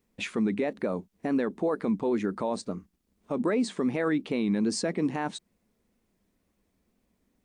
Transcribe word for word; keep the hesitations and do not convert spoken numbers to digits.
from the get-go, and their poor composure cost them. A brace from Harry Kane and a second half